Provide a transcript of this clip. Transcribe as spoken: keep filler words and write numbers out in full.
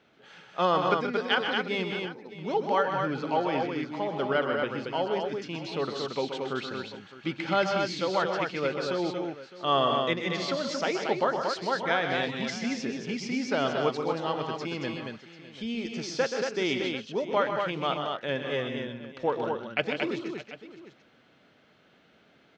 Um, but then the, after the game, Will Barton, who is always, we call him the Reverend, but he's always the team's sort of spokesperson because he's so articulate, so, um, and, and just so insightful. Barton's a smart guy, man. He sees it. He sees um, what's going on with the team, and he, to set the stage, Will Barton came up in, in Portland. I think he was...